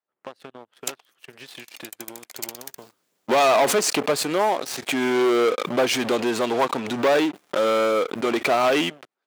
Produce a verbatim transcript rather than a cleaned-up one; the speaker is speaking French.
passionnant? Parce que là, ce que tu me dis, c'est juste que tu testes de beaux de beaux noms, quoi. Bah, en fait, ce qui est passionnant, c'est que bah, je vais dans des endroits comme Dubaï, euh, dans les Caraïbes,